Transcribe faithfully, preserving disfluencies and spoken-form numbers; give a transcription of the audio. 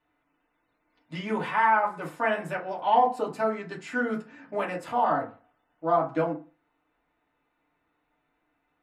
Do you have the friends that will also tell you the truth when it's hard? Rob, don't